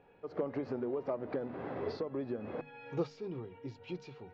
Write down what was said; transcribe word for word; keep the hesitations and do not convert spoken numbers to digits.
countries in the West African sub-region. The scenery is beautiful